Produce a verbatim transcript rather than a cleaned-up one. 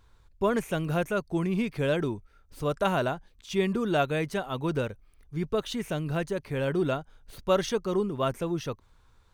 पण संघाचा कुणीही खेळाडू स्वतःला चेंडू लागायच्या अगोदर विपक्षी संघाच्या खेळाडूला स्पर्श करून वाचवू शकतो.